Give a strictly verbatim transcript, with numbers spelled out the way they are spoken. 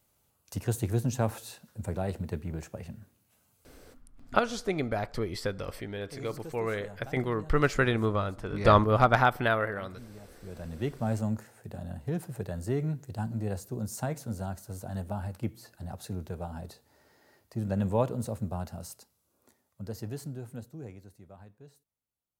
die christliche Wissenschaft im Vergleich mit der Bibel sprechen. I was just thinking back to what you said though a few minutes ago before we, I think we're pretty much ready to move on to the yeah. Dom. We'll have a half an hour here on the. Für deine Wegweisung, für deine Hilfe, für deinen Segen. Wir danken dir, dass du uns zeigst und sagst, dass es eine Wahrheit gibt, eine absolute Wahrheit, die du in deinem Wort uns offenbart hast. Und dass wir wissen dürfen, dass du, Herr Jesus, die Wahrheit bist.